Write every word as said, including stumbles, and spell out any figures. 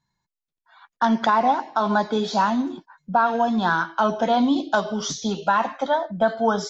Encara el mateix any va guanyar el Premi Agustí Bartra de poesia.